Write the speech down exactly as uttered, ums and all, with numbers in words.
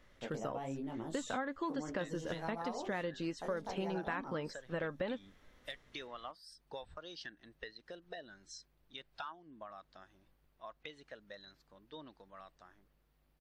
results. This article discusses effective strategies for obtaining backlinks that are beneficial. Cooperation and physical balance. ये ताउन बढ़ाता है और physical balance को दोनों को बढ़ाता है.